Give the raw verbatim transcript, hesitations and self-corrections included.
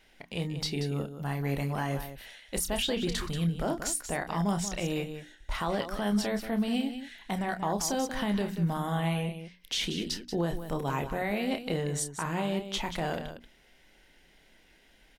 into my reading life, especially between books. They're almost a palate cleanser for me, and they're also kind of my cheat with the library is I check out